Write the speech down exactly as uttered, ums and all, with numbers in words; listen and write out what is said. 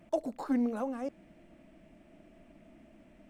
เอากูคืนมึงแล้วไง